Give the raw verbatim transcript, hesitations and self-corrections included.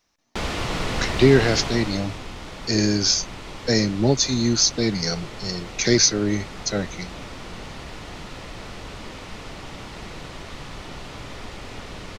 Deerhead Stadium is a multi-use stadium in Kayseri, Turkey.